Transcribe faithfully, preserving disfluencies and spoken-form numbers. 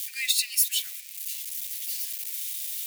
Tego jeszcze nie słyszałem.